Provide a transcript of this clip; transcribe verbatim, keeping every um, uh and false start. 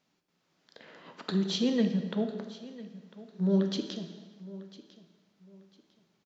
включи на ютуб мультики